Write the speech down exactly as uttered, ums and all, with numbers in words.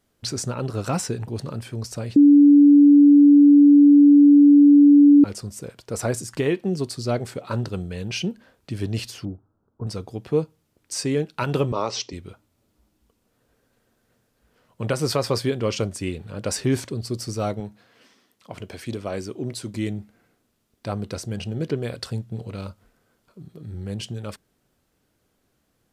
Es ist eine andere Rasse in großen Anführungszeichen als uns selbst. Das heißt, es gelten sozusagen für andere Menschen, die wir nicht zu unserer Gruppe zählen, andere Maßstäbe. Und das ist was, was wir in Deutschland sehen. Das hilft uns sozusagen auf eine perfide Weise umzugehen, damit, dass Menschen im Mittelmeer ertrinken oder Menschen in Afrika